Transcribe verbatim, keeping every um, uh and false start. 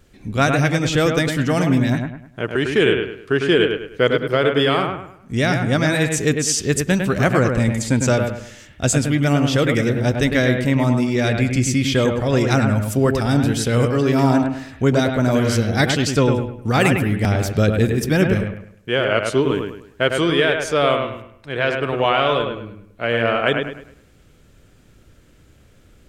I'm glad to have you on the show. Thanks for joining me, man. I appreciate it. Appreciate it. Glad to, glad to be on. Yeah, yeah, man. It's it's it's been forever, I think, since I've uh, since we've been on the show together. I think I came on the uh, D T C show probably I don't know four times or so early on, way back when I was uh, actually still writing for you guys. But it, it's been a bit. Yeah, absolutely, absolutely. Yeah, it's um, it has been a while, and I uh, I.